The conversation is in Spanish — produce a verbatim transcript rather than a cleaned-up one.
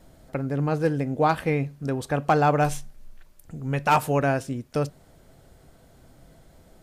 aprender más del lenguaje, de buscar palabras, metáforas y todo.